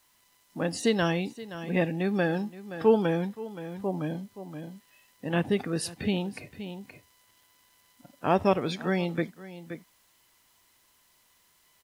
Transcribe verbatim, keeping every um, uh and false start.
Wednesday night, Wednesday night we had a new moon, new moon, full moon, full moon, full moon, full moon, and I think it was pink. It was pink. I thought it was green, but green, but